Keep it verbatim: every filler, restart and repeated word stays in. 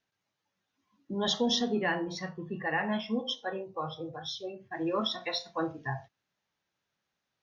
No es concediran ni certificaran ajuts per imports d'inversió inferiors a aquesta quantitat.